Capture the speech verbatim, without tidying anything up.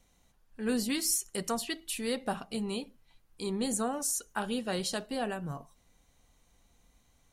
Lausus est ensuite tué par Énée et Mézence arrive à échapper à la mort.